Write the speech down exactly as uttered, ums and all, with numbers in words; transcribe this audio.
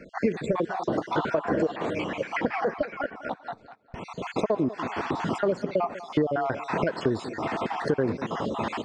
Tom, tell us about the uh, lectures doing.